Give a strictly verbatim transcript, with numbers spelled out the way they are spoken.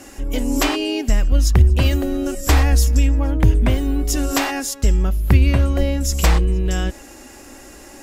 In me that was in the past, we weren't meant to last, and my feelings cannot